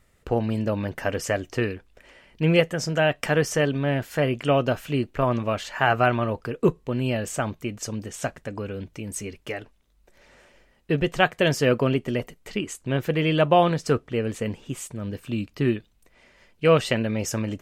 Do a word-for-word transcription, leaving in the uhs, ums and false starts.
påminde om en karuselltur. Ni vet en sån där karusell med färgglada flygplan vars hävarmar åker upp och ner samtidigt som det sakta går runt i en cirkel. Ur betraktarens ögon lite lätt trist, men för det lilla barnets upplevelse en hisnande flygtur. Jag kände mig som en liten